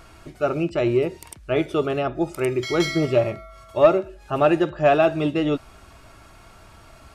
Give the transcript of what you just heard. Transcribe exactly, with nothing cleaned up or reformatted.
करनी चाहिए, राइट। सो मैंने आपको फ्रेंड रिक्वेस्ट भेजा है और हमारे जब ख्यालात मिलते हैं जो